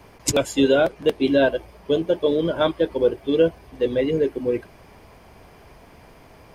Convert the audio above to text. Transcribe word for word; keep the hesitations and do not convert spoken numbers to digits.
La ciudad de Pilar cuenta con una amplia cobertura de medios de comunicación.